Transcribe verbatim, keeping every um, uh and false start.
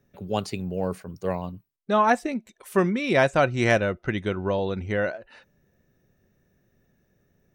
wanting more from Thrawn. No, I think for me, I thought he had a pretty good role in here.